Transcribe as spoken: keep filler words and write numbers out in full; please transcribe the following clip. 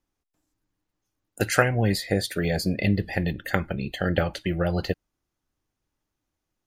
The tramway's history as an independent company turned out to be relatively